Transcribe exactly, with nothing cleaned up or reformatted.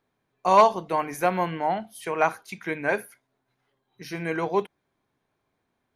Or, dans les amendements sur l'article neuf, je ne le retrouve pas.